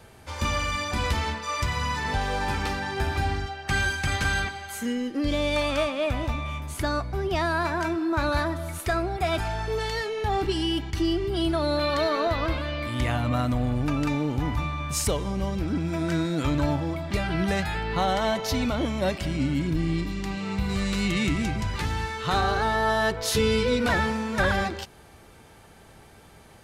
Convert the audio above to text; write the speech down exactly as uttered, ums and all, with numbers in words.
連れそう山はそれ布引きの山のその布やれ鉢巻きに鉢巻き